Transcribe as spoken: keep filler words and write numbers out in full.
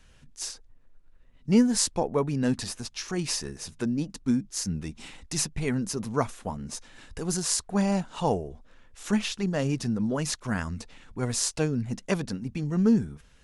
Near the spot where we noticed the traces of the neat boots and the disappearance of the rough ones, there was a square hole, freshly made in the moist ground, where a stone had evidently been removed.